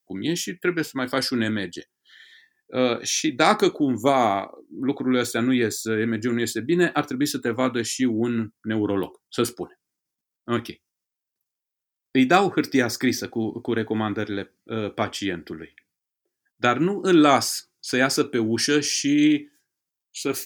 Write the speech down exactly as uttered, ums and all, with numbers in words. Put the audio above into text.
cum e și trebuie să mai faci un E M G. Uh, și dacă cumva lucrurile astea nu ies, E M G-ul nu iese bine, ar trebui să te vadă și un neurolog, să spune. Ok. Îi dau hârtia scrisă cu, cu recomandările uh, pacientului, dar nu îl las să iasă pe ușă și să